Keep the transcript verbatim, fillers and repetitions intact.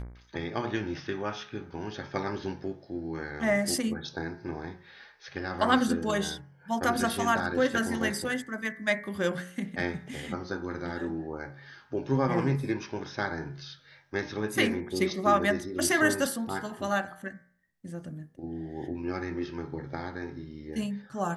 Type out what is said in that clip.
É, olha, Eunice, eu acho que, bom, já falámos um pouco, eh, um É, pouco sim. bastante, não é? Se calhar vamos, Falámos depois. eh, vamos Voltámos a falar agendar depois esta das conversa. eleições para ver como é que correu. É, é, vamos aguardar o. eh, Bom, É. provavelmente iremos conversar antes, mas Sim, relativamente a sim, este tema das provavelmente. Mas sempre este eleições, de assunto estou a facto, falar referente. Exatamente. o, o melhor é mesmo aguardar e, eh, Sim, claro.